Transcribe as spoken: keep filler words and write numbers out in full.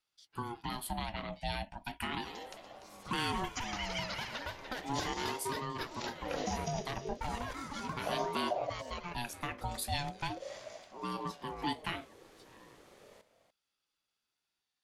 Cumpla una garantía hipotecaria. Pero ustedes celebran por el votar por la gente está consciente de lo que implica